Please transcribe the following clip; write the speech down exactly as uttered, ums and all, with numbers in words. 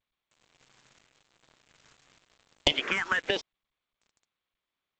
And you can't let this